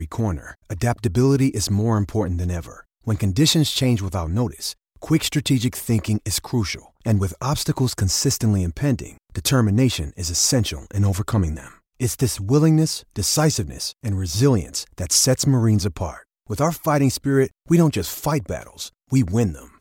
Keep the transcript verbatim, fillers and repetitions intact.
corner, adaptability is more important than ever. When conditions change without notice, quick strategic thinking is crucial. And with obstacles consistently impending, determination is essential in overcoming them. It's this willingness, decisiveness, and resilience that sets Marines apart. With our fighting spirit, we don't just fight battles, we win them.